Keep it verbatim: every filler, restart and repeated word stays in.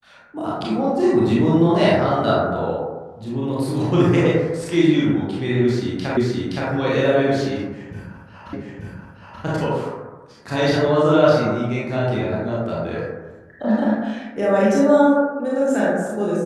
まあ、基本全部自分のね、判断と自分の都合でスケジュールも決めれるし、客し客も選べるし、あと、会社の煩わしい人間関係がなくなったんで。いや、ま、一番めんどくさいのそこです